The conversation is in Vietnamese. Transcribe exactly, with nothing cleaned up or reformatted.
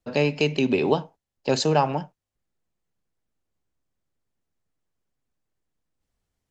cái cái tiêu biểu á, cho số đông á.